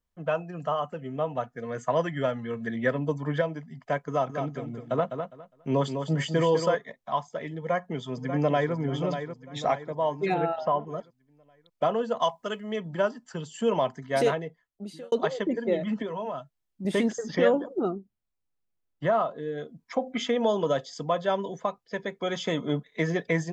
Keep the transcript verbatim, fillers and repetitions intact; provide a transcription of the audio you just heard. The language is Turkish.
Ben dedim daha ata binmem bak dedim. Yani sana da güvenmiyorum dedim. Yanımda duracağım dedim. İlk dakikada arkamı döndüm falan. Noş, noş müşteri olsa asla elini bırakmıyorsunuz. Dibinden ayrılmıyorsunuz. İşte akraba aldı bırakıp saldılar. Ben o yüzden atlara binmeye birazcık tırsıyorum artık. Yani şey, hani bir şey aşabilir miyim bilmiyorum ama. Düşünce bir şey oldu mu? Ya e, çok bir şeyim olmadı açıkçası. Bacağımda ufak tefek böyle şey ezil, ezil,